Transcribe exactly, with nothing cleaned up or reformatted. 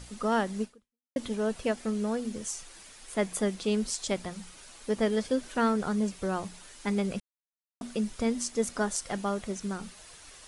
God, we could get rot here from knowing this, said Sir James Chatham, with a little frown on his brow and an expression of intense disgust about his mouth.